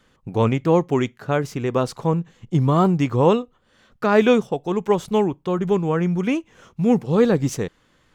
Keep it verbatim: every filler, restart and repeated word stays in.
গণিতৰ পৰীক্ষাৰ চিলেবাছখন ইমান দীঘল! কাইলৈ সকলো প্ৰশ্নৰ উত্তৰ দিব নোৱাৰিম বুলি মোৰ ভয় লাগিছে।